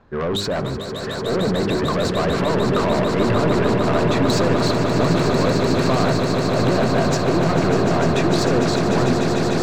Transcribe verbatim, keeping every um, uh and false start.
zero seven. Or to make your request by phone, call eight hundred, nine two six, one four five. Again, that's eight hundred, nine two six, one four five.